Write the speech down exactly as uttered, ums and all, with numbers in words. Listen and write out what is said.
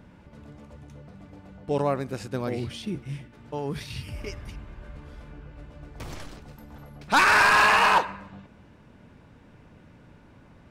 Probablemente se tengo aquí. Oh shit. Oh shit. ¡Ah!